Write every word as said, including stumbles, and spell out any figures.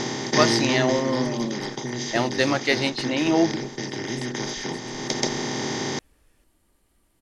tipo assim, é um, é um tema que a gente nem ouve